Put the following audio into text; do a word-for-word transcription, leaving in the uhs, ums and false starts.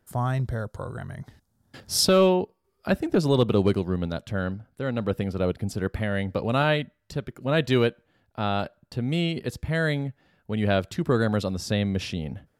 Fine pair programming. So I think there's a little bit of wiggle room in that term. There are a number of things that I would consider pairing, but when I typically when I do it, uh, to me, it's pairing when you have two programmers on the same machine.